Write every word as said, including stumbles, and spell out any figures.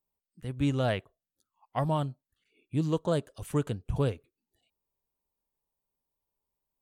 they'd be like, Arman, you look like a freaking twig.